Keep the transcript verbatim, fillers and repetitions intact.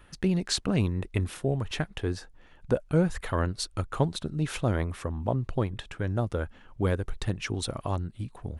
It's been explained in former chapters that Earth currents are constantly flowing from one point to another where the potentials are unequal.